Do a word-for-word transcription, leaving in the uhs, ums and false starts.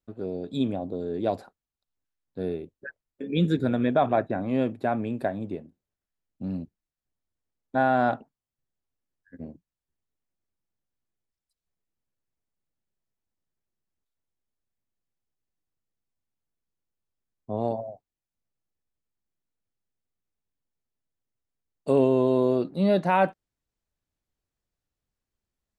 那个疫苗的药厂，对，名字可能没办法讲，因为比较敏感一点。嗯，那嗯哦。呃，因为它